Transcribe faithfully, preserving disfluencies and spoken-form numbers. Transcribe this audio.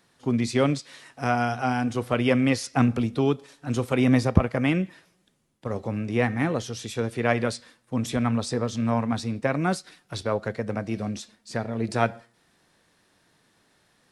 condicions eh, ens oferia més amplitud, ens oferia més aparcament, però com diem, eh, l'Associació de Firaires funciona amb les seves normes internes, es veu que aquest dematí doncs, s'ha realitzat